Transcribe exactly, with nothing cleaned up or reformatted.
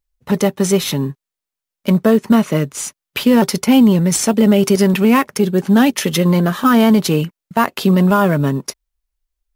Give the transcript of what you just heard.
per deposition. In both methods, pure titanium is sublimated and reacted with nitrogen in a high-energy, vacuum environment.